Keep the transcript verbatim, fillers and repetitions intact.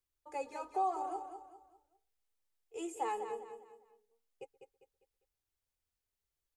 que yo corro y salgo.